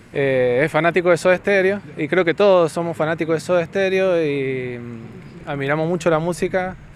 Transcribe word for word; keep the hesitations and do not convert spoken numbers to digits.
Eh, es fanático de Soda Stereo y creo que todos somos fanáticos de Soda Stereo y admiramos mucho la música.